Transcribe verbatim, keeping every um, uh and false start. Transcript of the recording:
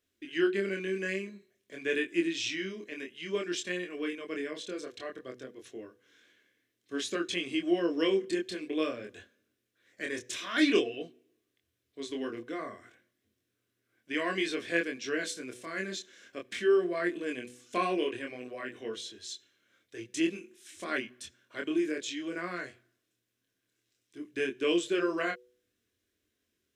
you're given a new name and that it, it is you and that you understand it in a way nobody else does. I've talked about that before. Verse thirteen, he wore a robe dipped in blood, and his title was the Word of God. The armies of heaven, dressed in the finest of pure white linen, followed him on white horses. They didn't fight. I believe that's you and I. The, the, those that are wrapped